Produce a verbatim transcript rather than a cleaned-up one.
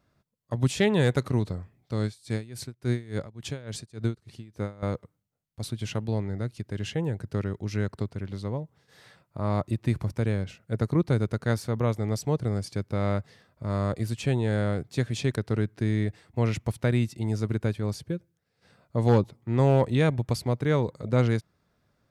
Обучение — это круто. То есть если ты обучаешься, тебе дают какие-то, по сути, шаблонные, да, какие-то решения, которые уже кто-то реализовал, и ты их повторяешь. Это круто, это такая своеобразная насмотренность, это изучение тех вещей, которые ты можешь повторить и не изобретать велосипед. Вот. Но я бы посмотрел, даже если